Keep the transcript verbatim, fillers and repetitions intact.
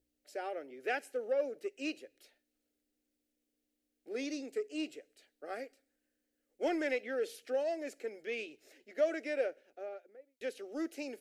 out on you. That's the road to Egypt. Leading to Egypt, right? One minute you're as strong as can be. You go to get a uh, maybe just a routine